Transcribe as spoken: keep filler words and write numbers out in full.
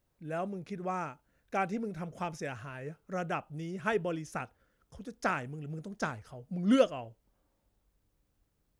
แล้วมึงคิดว่าการที่มึงทำความเสียหายระดับนี้ให้บริษัทเขาจะจ่ายมึงหรือมึงต้องจ่ายเขามึงเลือกเอา